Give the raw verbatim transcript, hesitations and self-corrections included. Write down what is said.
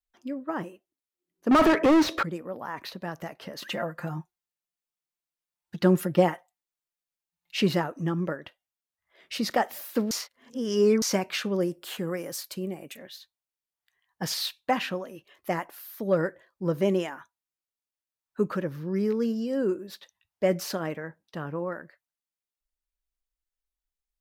You're right. The mother is pretty relaxed about that kiss, Jericho. But don't forget, she's outnumbered. She's got three sexually curious teenagers, especially that flirt Lavinia, who could have really used bedsider dot org.